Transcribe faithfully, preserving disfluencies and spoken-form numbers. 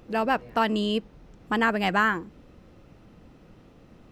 แล้วแบบตอนนี้มะนาวเป็นไงบ้าง